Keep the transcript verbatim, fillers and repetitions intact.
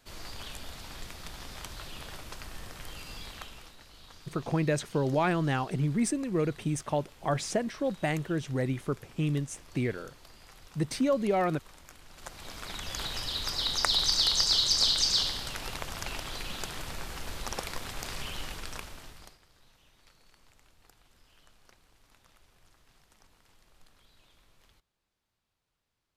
For CoinDesk for a while now, and he recently wrote a piece called "Are Central Bankers Ready for Payments Theater?" The T L D R on the